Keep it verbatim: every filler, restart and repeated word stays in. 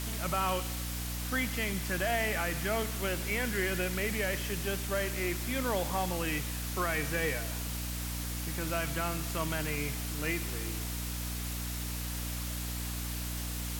about preaching today, I joked with Andrea that maybe I should just write a funeral homily for Isaiah, because I've done so many lately.